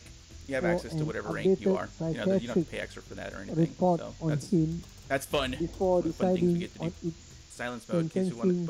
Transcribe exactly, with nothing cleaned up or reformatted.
You have so access to whatever rank you are. You know, you don't have to pay extra for that or anything. So that's, that's fun. Before fun deciding things we get to do. On its Silence mode in case you want to